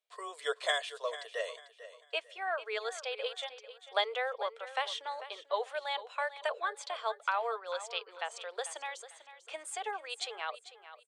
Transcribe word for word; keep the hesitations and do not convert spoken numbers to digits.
Prove your cash flow today. If you're a real estate agent, lender, or professional in Overland Park that wants to help our real estate investor listeners, consider reaching out.